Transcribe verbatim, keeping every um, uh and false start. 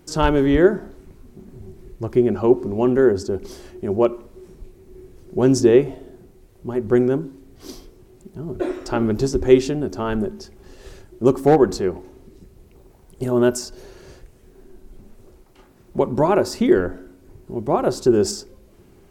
This time of year, looking in hope and wonder as to, you know, what Wednesday might bring them. You know, a time of anticipation, a time that we look forward to. You know, and that's what brought us here. What brought us to this